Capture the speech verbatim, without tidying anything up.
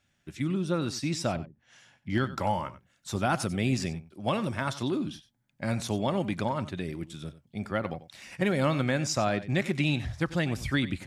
If you lose out of the seaside, you're gone. So that's amazing. One of them has to lose. And so one will be gone today, which is uh, incredible. Anyway, on the men's side, Nick Edin, they're playing with three because